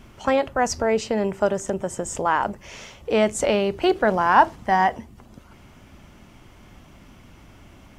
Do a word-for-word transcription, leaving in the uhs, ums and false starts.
Plant Respiration and Photosynthesis Lab. It's a paper lab that